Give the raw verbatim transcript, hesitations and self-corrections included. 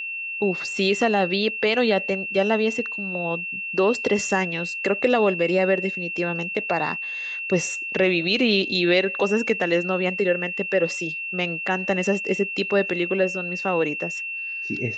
Uf, sí, esa la vi, pero ya, ten- ya la vi hace como dos, tres años. Creo que la volvería a ver definitivamente para, pues, revivir y, y ver cosas que tal vez no vi anteriormente, pero sí, me encantan esas, ese tipo de películas, son mis favoritas. Sí,